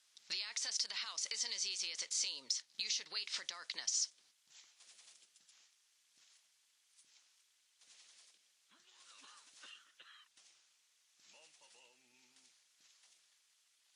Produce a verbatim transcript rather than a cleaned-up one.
The access to the house isn't as easy as it seems. You should wait for darkness.